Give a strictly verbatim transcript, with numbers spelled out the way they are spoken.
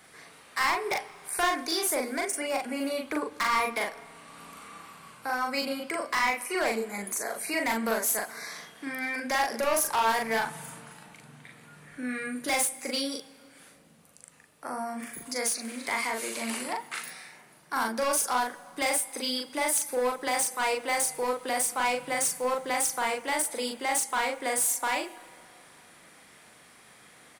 and for these elements we, we need to add uh, we need to add few elements, uh, few numbers. Um, the, those are uh, um, plus three. Uh, just a minute, I have written here. Uh, those are plus three, plus four, plus five, plus four, plus five, plus four, plus five, plus three, plus five, plus five,